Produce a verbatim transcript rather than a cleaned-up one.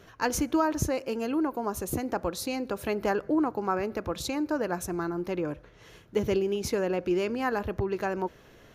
al situarse en el uno coma sesenta por ciento frente al uno coma veinte por ciento de la semana anterior. Desde el inicio de la epidemia, la República Democrática